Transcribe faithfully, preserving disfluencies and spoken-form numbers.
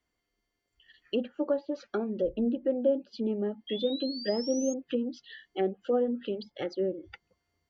It focuses on the independent cinema, presenting Brazilian films and foreign films as well.